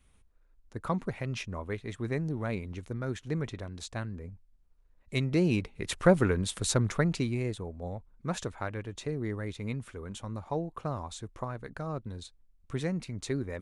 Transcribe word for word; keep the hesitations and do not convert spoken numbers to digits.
The comprehension of it is within the range of the most limited understanding. Indeed, its prevalence for some twenty years or more must have had a deteriorating influence on the whole class of private gardeners, presenting to them